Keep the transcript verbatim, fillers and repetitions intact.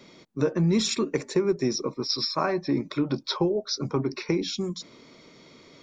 The initial activities of the society included talks and publications.